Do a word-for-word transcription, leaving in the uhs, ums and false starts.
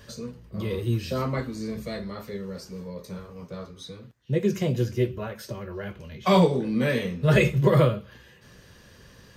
Um, yeah, he's Shawn Michaels is in fact my favorite wrestler of all time, one thousand percent. Niggas can't just get Black Star to rap on that shit. Oh man, like bro.